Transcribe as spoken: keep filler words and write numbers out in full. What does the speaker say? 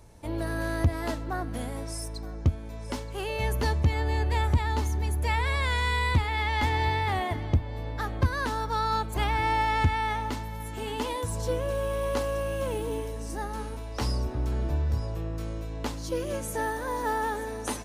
Not at my best. He is the pillar that helps me stand above all tests. He is Jesus, Jesus.